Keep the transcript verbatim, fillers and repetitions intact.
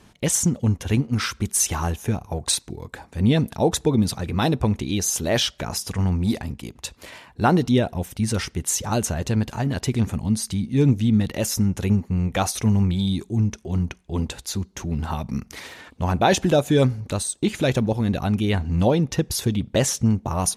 Essen und Trinken Spezial für Augsburg. Wenn ihr augsburger-allgemeine.de slash Gastronomie eingebt, landet ihr auf dieser Spezialseite mit allen Artikeln von uns, die irgendwie mit Essen, Trinken, Gastronomie und, und, und zu tun haben. Noch ein Beispiel dafür, dass ich vielleicht am Wochenende angehe, neun Tipps für die besten Bars